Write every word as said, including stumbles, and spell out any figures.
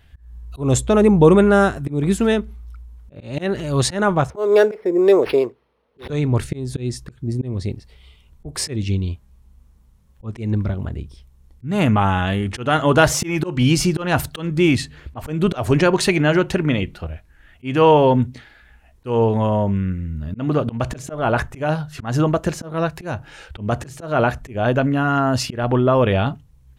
γνωστό ότι μπορούμε να δημιουργήσουμε ως έναν βαθμό μια τεχνητή νοημοσύνη. Η μορφή ζωής τεχνητής νοημοσύνης. Πού ξέρει εκείνη ότι είναι πραγματική. Ναι, μα όταν, όταν συνειδητοποιήσει τον εαυτόν της, αφού είναι αυτό που ξεκινάει ο Terminator ή το, το, το, τον Battlestar Galactica, θυμάσαι τον Battlestar Galactica. Τον Battlestar Galactica ήταν μια σειρά πολλά ωραία